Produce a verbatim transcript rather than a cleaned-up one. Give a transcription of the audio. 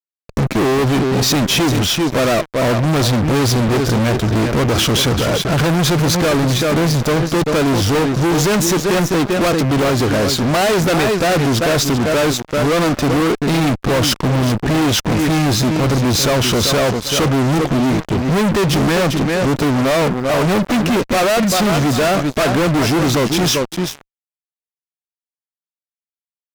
Porque houve incentivos para algumas empresas em detrimento de toda a sociedade. A renúncia fiscal em trânsito, então, totalizou duzentos e setenta e quatro bilhões de reais, mais da metade dos gastos tributários do ano anterior em impostos como no P I S, COFINS e contribuição social sobre o lucro líquido. No entendimento do tribunal, a União tem que parar de se endividar pagando juros altíssimos